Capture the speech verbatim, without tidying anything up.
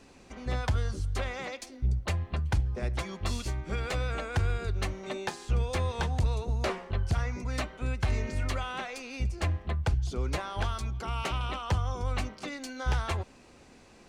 Never expected that you could hurt me so. Time will put things right, so now I'm counting now.